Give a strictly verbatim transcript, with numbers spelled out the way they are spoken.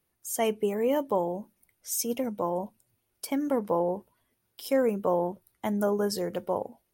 Siberia Bowl, Cedar Bowl, Timber Bowl, Curie Bowl, and the Lizard Bowl.